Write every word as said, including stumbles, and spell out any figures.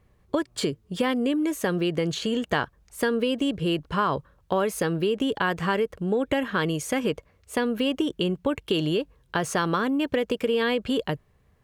उच्च या निम्न संवेदनशीलता, संवेदी भेदभाव और संवेदी आधारित मोटर हानि सहित संवेदी इनपुट के लिए असामान्य प्रतिक्रियाएँ भी